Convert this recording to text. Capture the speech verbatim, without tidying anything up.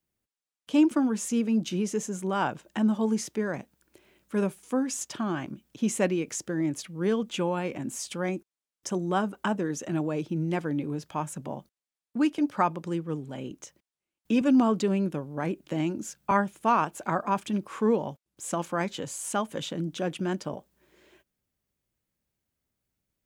came from receiving Jesus' love and the Holy Spirit. For the first time, he said he experienced real joy and strength to love others in a way he never knew was possible. We can probably relate. Even while doing the right things, our thoughts are often cruel, self-righteous, selfish, and judgmental.